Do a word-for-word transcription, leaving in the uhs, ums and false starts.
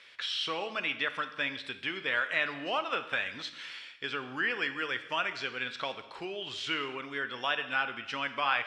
So many different things to do there, and one of the things is a really, really fun exhibit, and it's called The Cool Zoo, and we are delighted now to be joined by